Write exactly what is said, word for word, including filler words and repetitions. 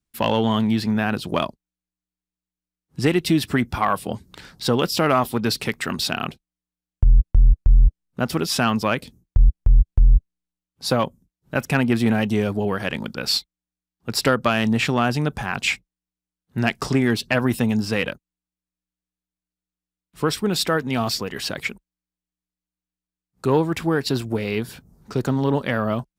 follow along using that as well. Zeta two is pretty powerful, so let's start off with this kick drum sound. That's what it sounds like. So that kind of gives you an idea of where we're heading with this. Let's start by initializing the patch, and that clears everything in Zeta. First, we're going to start in the oscillator section. Go over to where it says Wave, click on the little arrow,